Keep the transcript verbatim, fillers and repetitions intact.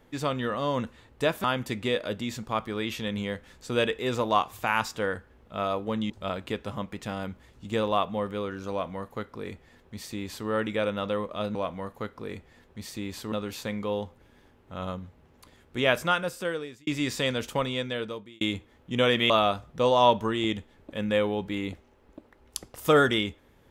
these on your own, definitely time to get a decent population in here so that it is a lot faster uh, when you uh, get the humpy time. You get a lot more villagers a lot more quickly. We see, so we already got another a lot more quickly. We see, so another single. Um, but yeah, it's not necessarily as easy as saying there's twenty in there. They'll be, you know what I mean? Uh, they'll all breed, and there will be thirty.